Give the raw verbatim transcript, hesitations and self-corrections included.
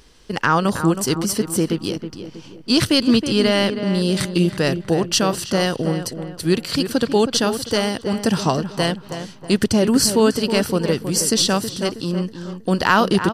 dann auch noch kurz etwas erzählen wird. Ich werde mit ihr mich über Botschaften und die Wirkung der Botschaften unterhalten, über die Herausforderungen von einer Wissenschaftlerin und auch über